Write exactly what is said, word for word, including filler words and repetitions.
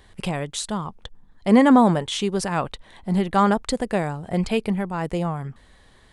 The carriage stopped, and in a moment she was out, and had gone up to the girl and taken her by the arm.